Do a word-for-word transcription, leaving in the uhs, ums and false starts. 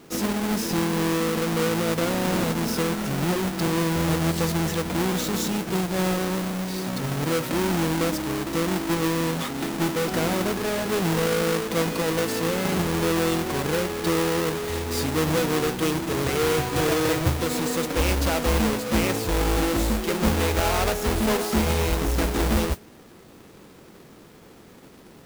Sí, sí, revelarán sentimientos, agotas mis recursos y te vas. Tu refugio más que templo, mi pecado predilecto, aunque lo haciendo lo incorrecto, sigo luego de tu intelecto. Me pregunto si sospecha de los besos que me regalas sin ausencia.